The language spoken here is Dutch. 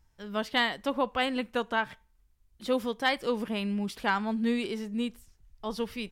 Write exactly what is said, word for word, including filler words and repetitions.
waarschijnlijk toch wel pijnlijk dat daar zoveel tijd overheen moest gaan. Want nu is het niet alsof hij